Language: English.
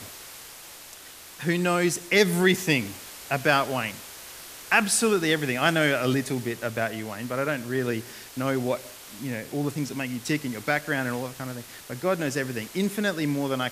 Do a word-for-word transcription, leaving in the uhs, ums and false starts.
who knows everything about Wayne. Absolutely everything. I know a little bit about you, Wayne, but I don't really know what, you know, all the things that make you tick and your background and all that kind of thing. But God knows everything, infinitely more than I